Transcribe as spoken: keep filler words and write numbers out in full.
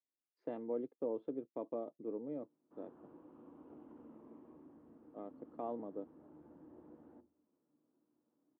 Sembolik de olsa bir papa durumu yok zaten. Artık kalmadı.